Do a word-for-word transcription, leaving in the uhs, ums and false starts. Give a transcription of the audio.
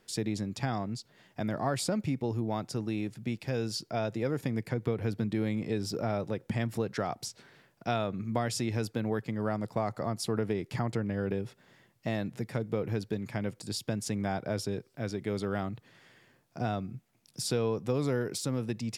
cities and towns. And there are some people who want to leave because uh, the other thing the Cookboat has been doing is uh, like pamphlet drops. Um, Marcy has been working around the clock on sort of a counter narrative, and the Cookboat has been kind of dispensing that as it as it goes around. Um, so those are some of the details